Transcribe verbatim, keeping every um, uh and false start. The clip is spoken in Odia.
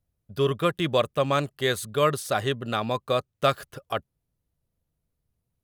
ଦୁର୍ଗଟି ବର୍ତ୍ତମାନ କେସ୍‌ଗଡ଼୍ ସାହିବ୍ ନାମକ ତଖ୍‌ତ୍ ଅଟେ ।